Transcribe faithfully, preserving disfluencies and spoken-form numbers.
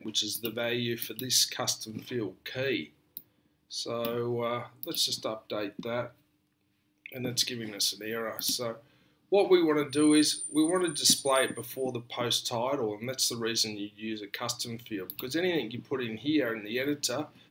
which is the value for this custom field key. So uh, let's just update that, and it's giving us an error. So what we want to do is we want to display it before the post title, and that's the reason you use a custom field, because anything you put in here in the editor